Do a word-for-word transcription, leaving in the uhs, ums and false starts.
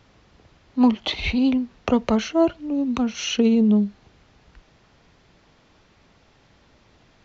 мультфильм про пожарную машину